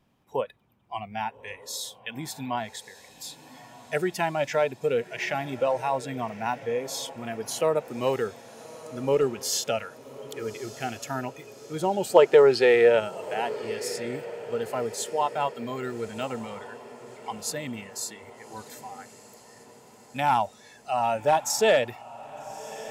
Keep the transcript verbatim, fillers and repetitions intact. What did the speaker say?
put on a matte base, at least in my experience. Every time I tried to put a, a shiny bell housing on a matte base, when I would start up the motor, the motor would stutter. It would, it would kind of turn. It was almost like there was a, uh, a bad E S C, but if I would swap out the motor with another motor on the same E S C, it worked fine. Now, uh, that said,